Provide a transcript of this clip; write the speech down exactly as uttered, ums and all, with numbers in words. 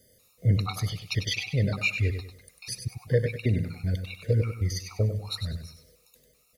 und sich mit Schneen abspielt, ist der Beginn einer Tolle Vision seines